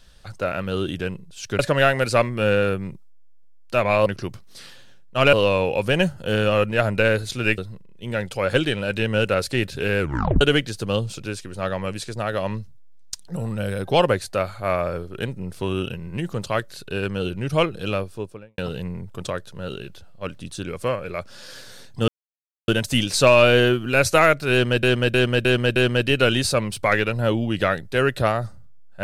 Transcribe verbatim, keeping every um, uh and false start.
der er med i den skyld. Lad os komme i gang med det samme. Øh, der er meget en klub. Nå, jeg har at vende, øh, og jeg har endda slet ikke, ikke engang tror jeg halvdelen af det med, der er sket. Øh, det er det vigtigste med, så det skal vi snakke om. Og vi skal snakke om nogle øh, quarterbacks, der har enten fået en ny kontrakt øh, med et nyt hold, eller fået forlænget en kontrakt med et hold, de tidligere før, eller noget i den stil. Så øh, lad os starte med det, med, det, med, det, med, det, med det, der ligesom sparkede den her uge i gang. Derek Carr,